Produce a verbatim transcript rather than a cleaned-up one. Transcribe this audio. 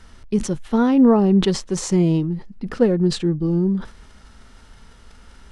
"It's a fine rhyme just the same," declared Mister Bloom.